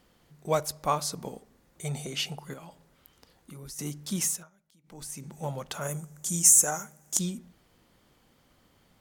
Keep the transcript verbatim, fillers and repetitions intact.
What's possible in Haitian Creole? You will say qui ça, qui possible. One more time. Qui ça, qui